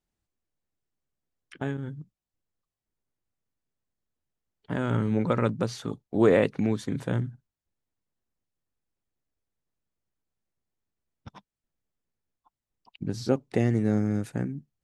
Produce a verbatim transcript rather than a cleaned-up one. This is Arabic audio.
ايوه ايوه، مجرد بس وقعت موسم، فاهم. بالظبط يعني، ده فاهم.